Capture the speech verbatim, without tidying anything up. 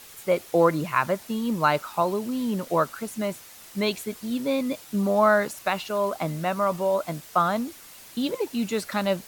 that already have a theme like Halloween or Christmas makes it even more special and memorable and fun, even if you just kind of